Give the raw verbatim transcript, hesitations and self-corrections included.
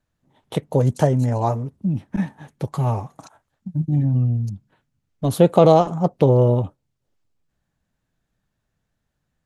結構痛い目を遭うとか、うん。まあ、それから、あと、